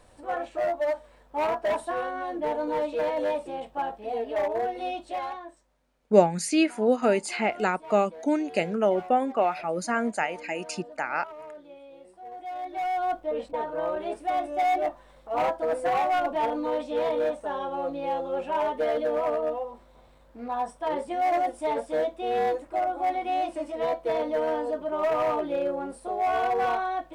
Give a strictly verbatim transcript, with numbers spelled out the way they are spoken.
С Варшавы от Сандерна железешь папір有час。黃師傅去赤鱲角觀景路幫個後生仔睇鐵打。